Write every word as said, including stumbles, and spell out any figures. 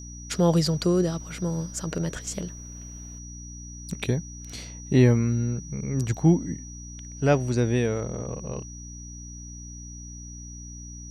rapprochements horizontaux, des rapprochements, c'est un peu matriciel. Ok. Et euh, du coup, là, vous avez euh,